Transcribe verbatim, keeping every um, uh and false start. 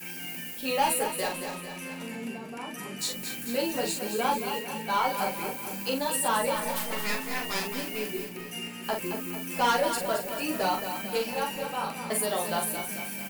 खेड़ा सत्या मिल मजदूਰਾਂ ਦੇ ਨਾਲ ਅਤੇ ਇਹਨਾਂ ਸਾਰਿਆਂ ਕਾਰਜ ਪੱਧਤੀ ਦਾ ਗਹਿਰਾ ਪ੍ਰਭਾਵ ਨਜ਼ਰ ਆਉਂਦਾ ਸੀ।